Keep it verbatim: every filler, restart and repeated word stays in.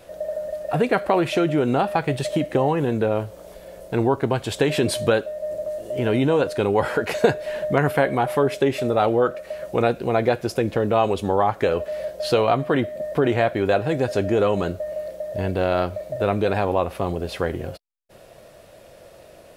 I think I've probably showed you enough. I could just keep going and uh, and work a bunch of stations, but you know, you know that's going to work. Matter of fact, my first station that I worked when I when I got this thing turned on was Morocco, so I'm pretty pretty happy with that. I think that's a good omen, and uh, that I'm going to have a lot of fun with this radio.